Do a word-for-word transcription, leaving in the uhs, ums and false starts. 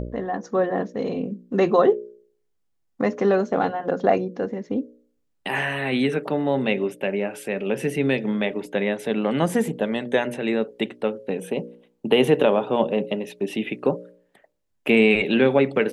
de las bolas de, de gol. ¿Ves que luego se van a los laguitos y así? Ah, y eso como me gustaría hacerlo. Ese sí me, me gustaría hacerlo. No sé si también te han salido TikTok de ese, de ese trabajo en, en específico, que luego hay personas